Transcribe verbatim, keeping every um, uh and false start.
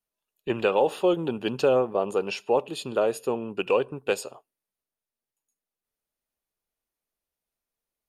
Im darauffolgenden Winter waren seine sportlichen Leistungen bedeutend besser.